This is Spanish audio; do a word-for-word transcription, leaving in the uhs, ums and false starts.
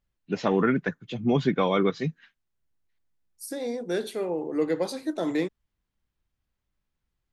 desaburrirte, escuchas música o algo así. Sí, de hecho, lo que pasa es que también